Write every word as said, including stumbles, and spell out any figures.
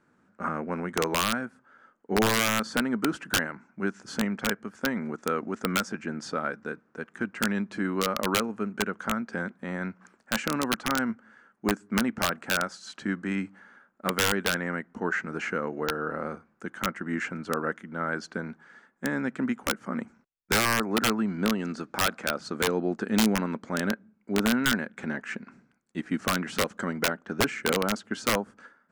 uh, when we go live, or uh, sending a boostergram with the same type of thing, with a with a message inside that, that could turn into uh, a relevant bit of content, and has shown over time with many podcasts to be a very dynamic portion of the show where uh, the contributions are recognized and, and it can be quite funny. There are literally millions of podcasts available to anyone on the planet with an internet connection. If you find yourself coming back to this show, ask yourself,